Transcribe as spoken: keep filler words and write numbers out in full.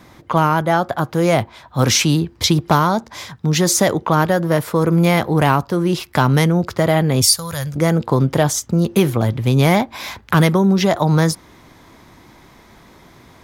ukládat, a to je horší případ, může se ukládat ve formě urátových kamenů, které nejsou rentgen kontrastní i v ledvině, anebo může omezit